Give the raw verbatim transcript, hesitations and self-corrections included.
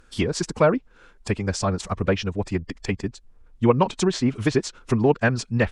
Here, Sister Clary, taking their silence for approbation of what he had dictated, you are not to receive visits from Lord M.'s nephew.